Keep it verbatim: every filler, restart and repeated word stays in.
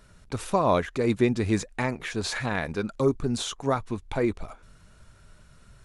Defarge gave in to his anxious hand an open scrap of paper.